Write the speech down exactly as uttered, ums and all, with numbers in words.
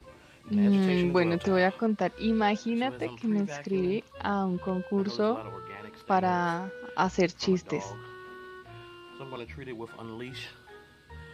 Mm, bueno, te voy a contar. Imagínate que me inscribí a un concurso para hacer chistes.